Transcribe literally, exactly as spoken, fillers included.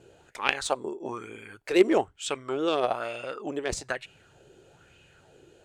drejer sig om uh, Grêmio, som møder uh, Universidade.